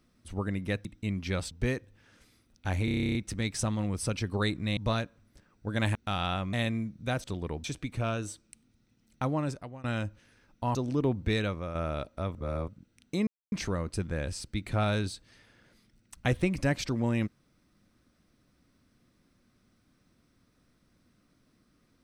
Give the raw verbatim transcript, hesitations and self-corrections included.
So we're going to get in just a bit. I hate to make someone with such a great name, but we're going to have, um, and that's a little, just because I want to, I want to, a little bit of a, of a intro to this, because I think Dexter Williams